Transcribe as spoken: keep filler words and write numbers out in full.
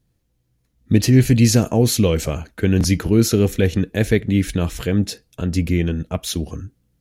Mithilfe dieser Ausläufer können sie größere Flächen effektiv nach Fremdantigenen absuchen.